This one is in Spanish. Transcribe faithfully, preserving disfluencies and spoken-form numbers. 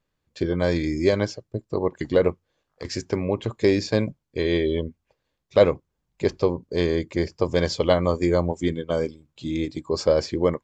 chilena dividida en ese aspecto, porque claro, existen muchos que dicen, eh, claro, que estos, eh, que estos venezolanos, digamos, vienen a delinquir y cosas así. Bueno,